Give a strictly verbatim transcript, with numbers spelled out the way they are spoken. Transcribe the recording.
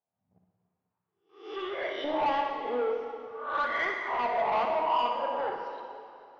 Here he has his honor at the bottom of the list.